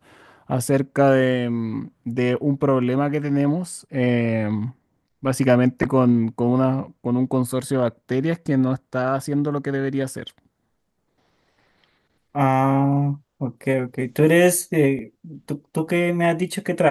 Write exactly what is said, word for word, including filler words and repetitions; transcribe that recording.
acerca de, mm, de un problema que tenemos, eh, básicamente con, con una, con un consorcio de bacterias que no está haciendo lo que debería hacer. Ah, ok, ok. Tú eres, eh, tú, tú que me has dicho que